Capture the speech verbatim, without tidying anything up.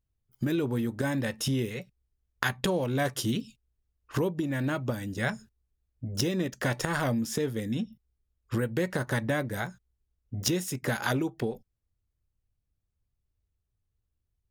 me lobo Uganda tye Ato Lucky, Robinah Nabanja, Janet Kataha Museveni, Rebecca Kadaga, Jessica Alupo.